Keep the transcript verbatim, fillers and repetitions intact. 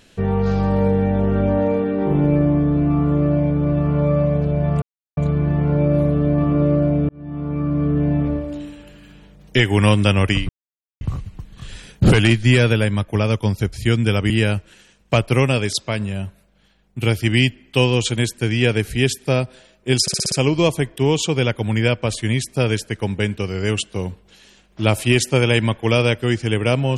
Egunon Danori. Feliz día de la Inmaculada Concepción de la Vía, patrona de España. Recibid todos en este día de fiesta el saludo afectuoso de la comunidad pasionista de este convento de Deusto. La fiesta de la Inmaculada que hoy celebramos